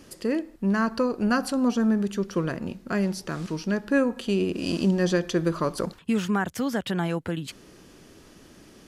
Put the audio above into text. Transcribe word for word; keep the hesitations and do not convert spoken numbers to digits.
na to, na co możemy być uczuleni, a więc tam różne pyłki i inne rzeczy wychodzą. Już w marcu zaczynają pylić